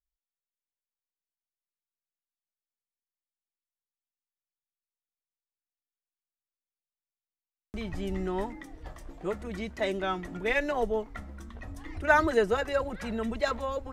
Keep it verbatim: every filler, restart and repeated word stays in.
Jino yotujitenga mbwene obo tulamuze zobe ukuthi nombuja bobu